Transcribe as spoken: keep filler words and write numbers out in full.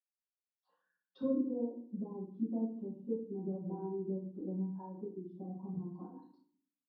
طوری که در کیفش تا شش مدال برمی‌داشت که به من خرج بیشتر کمک کند.